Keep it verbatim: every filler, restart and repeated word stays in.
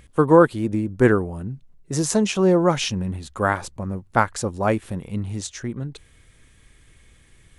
For Gorky, the bitter one, is essentially a Russian in his grasp on the facts of life and in his treatment.